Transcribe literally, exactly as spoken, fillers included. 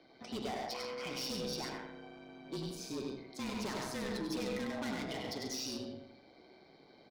体的查看现象。因此，在角色逐渐更换的转折期，